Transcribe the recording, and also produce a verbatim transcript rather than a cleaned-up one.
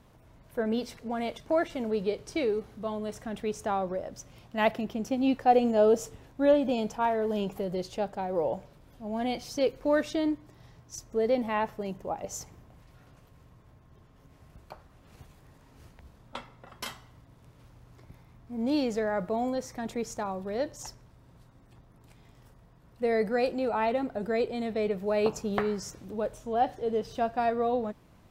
From each one inch portion, we get two boneless country style ribs. And I can continue cutting those really the entire length of this chuck eye roll. A one inch thick portion, split in half lengthwise. And these are our boneless country style ribs. They're a great new item, a great innovative way to use what's left of this chuck eye roll.